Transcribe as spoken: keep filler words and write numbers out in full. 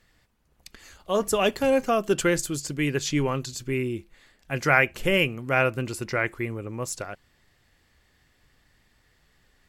Also, I kind of thought the twist was to be that she wanted to be a drag king rather than just a drag queen with a mustache.